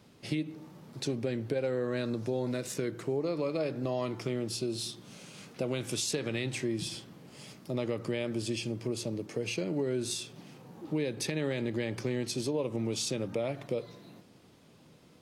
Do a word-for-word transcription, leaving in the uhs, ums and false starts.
hit to have been better around the ball in that third quarter. Like, they had nine clearances. They went for seven entries and they got ground position and put us under pressure, whereas we had ten around the ground clearances. A lot of them were centre back, but